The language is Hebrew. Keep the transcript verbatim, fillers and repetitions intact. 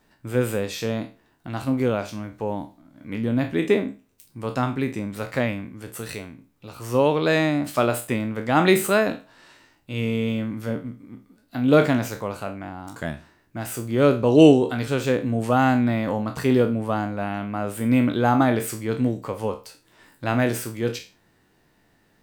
וזה שאנחנו גירשנו מפה מיליוני פליטים, ואותם פליטים זכאים וצריכים לחזור לפלסטין וגם לישראל. ואני לא אכנס לכל אחד מה... כן. מהסוגיות, ברור, אני חושב שמובן, או מתחיל להיות מובן למאזינים, למה אלה סוגיות מורכבות, למה אלה סוגיות ש...